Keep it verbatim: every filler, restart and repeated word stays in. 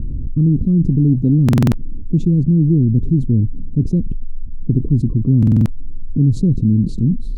I'm inclined to believe the latter, for she has no will but his will, except, with a quizzical glance, in a certain instance,